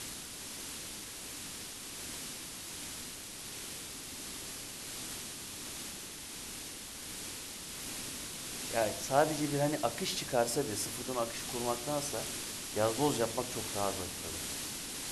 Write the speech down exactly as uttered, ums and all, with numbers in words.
Yani sadece bir hani akış çıkarsa bile sıfırdan akış kurmaktansa yazboz yapmak çok daha zor.